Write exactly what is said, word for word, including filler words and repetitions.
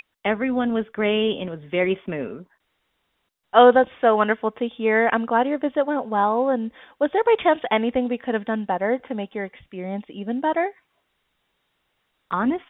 everyone was great and it was very smooth. Oh, that's so wonderful to hear. I'm glad your visit went well. And was there by chance anything we could have done better to make your experience even better? Honestly,